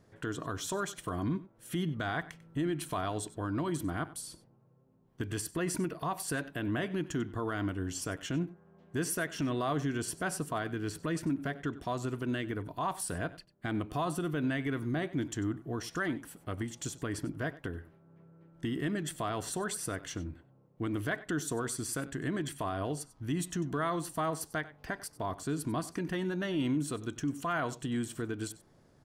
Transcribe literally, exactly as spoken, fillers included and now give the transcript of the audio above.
are sourced from feedback, image files, or noise maps. The displacement, offset, and magnitude parameters section. This section allows you to specify the displacement vector positive and negative offset and the positive and negative magnitude or strength of each displacement vector. The image file source section. When the vector source is set to image files, these two browse file spec text boxes must contain the names of the two files to use for the display.